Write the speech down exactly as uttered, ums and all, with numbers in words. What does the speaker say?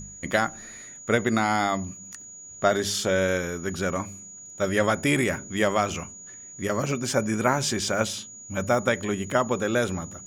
Πρέπει να πάρεις, ε, δεν ξέρω, τα διαβατήρια, διαβάζω. Διαβάζω τις αντιδράσεις σας μετά τα εκλογικά αποτελέσματα.